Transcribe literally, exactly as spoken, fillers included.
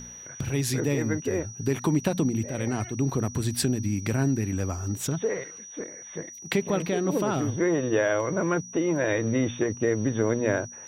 residente perché, perché, del Comitato Militare eh, NATO, dunque una posizione di grande rilevanza, sì, sì, sì. che qualche anno fa si sveglia una mattina e dice che bisogna